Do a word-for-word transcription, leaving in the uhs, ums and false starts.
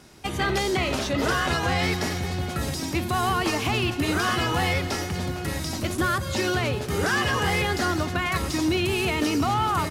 Examination, run away. Before you hate me, run away. It's not too late, run away and don't look back to me anymore.